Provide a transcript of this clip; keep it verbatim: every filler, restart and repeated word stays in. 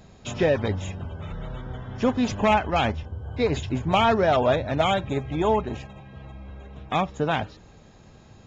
disturbance. Chucky's quite right. This is my railway and I give the orders. After that,